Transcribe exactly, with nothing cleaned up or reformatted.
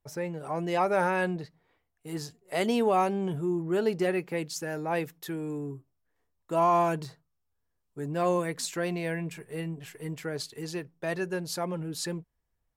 thing. On the other hand, is anyone who really dedicates their life to God with no extraneous inter- interest, is it better than someone who simply